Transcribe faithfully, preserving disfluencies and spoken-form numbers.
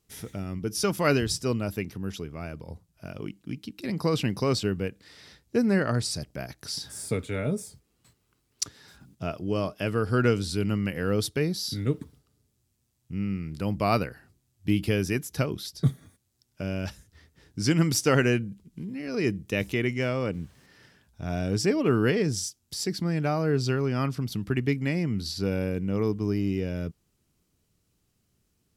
Um, but so far, there's still nothing commercially viable. Uh, we, we keep getting closer and closer, but then there are setbacks. Such as? Uh, well, ever heard of Zunum Aerospace? Nope. Mm, don't bother, because it's toast. uh, Zunum started nearly a decade ago, and uh, was able to raise six million dollars early on from some pretty big names, uh, notably uh,